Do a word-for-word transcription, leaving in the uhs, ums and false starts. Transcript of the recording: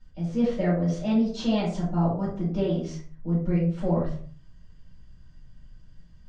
as if there was any chance about what the days would bring forth.